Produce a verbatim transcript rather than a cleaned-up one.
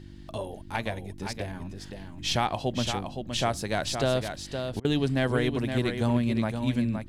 oh, I gotta get this, down. Get this down. Shot a whole bunch Shot of a whole bunch shots that got stuffed. Got stuffed. Really was never really able was to never get it going, and like even like